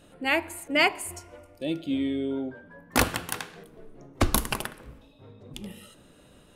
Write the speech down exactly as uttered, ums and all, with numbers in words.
Next, next. Thank you.